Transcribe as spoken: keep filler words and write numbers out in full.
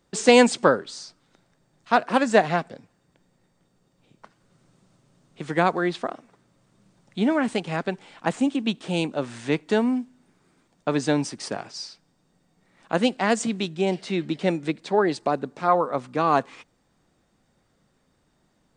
sand spurs. How, how does that happen? He forgot where he's from. You know what I think happened? I think he became a victim of his own success. I think as he began to become victorious by the power of God,